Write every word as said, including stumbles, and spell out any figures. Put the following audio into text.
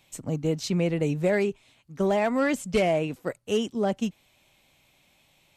recently did. She made it a very glamorous day for eight lucky